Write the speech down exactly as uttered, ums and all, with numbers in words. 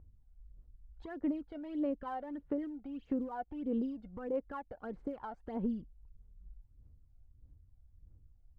झगड़े झमेले कारण फिल्म दी शुरुआती रिलीज बड़े घट्ट अरसे आस्तै ही।